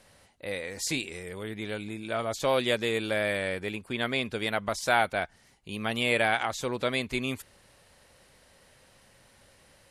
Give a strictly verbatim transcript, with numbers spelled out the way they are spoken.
Eh, sì, eh, voglio dire, la, la soglia del, dell'inquinamento viene abbassata in maniera assolutamente ininf-